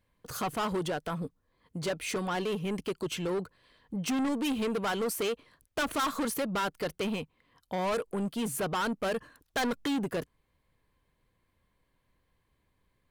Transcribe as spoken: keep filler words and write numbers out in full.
خفا ہو جاتا ہوں جب شمالی ہند کے کچھ لوگ جنوبی ہند والوں سے تفاخر سے بات کرتے ہیں اور ان کی زبان پر تنقید کرتے ہیں۔